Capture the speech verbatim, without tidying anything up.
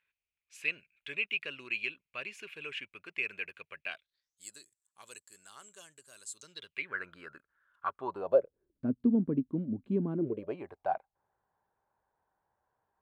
Sen Trinity கல்லூரியில் பரிசு ஃபெலோஷிப்புக்கு தேர்ந்தெடுக்கப்பட்டார். இது அவருக்கு நான்கு ஆண்டு கால சுதந்திரத்தை வழங்கியது. அப்போது அவர் தத்துவம் படிக்கும் முக்கியமான முடிவை எடுத்தார்.